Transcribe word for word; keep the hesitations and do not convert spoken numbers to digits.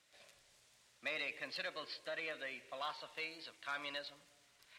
made a considerable study of the philosophies of communism,